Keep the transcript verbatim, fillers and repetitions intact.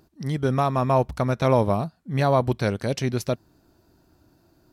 niby mama małpka metalowa miała butelkę, czyli dostarczyła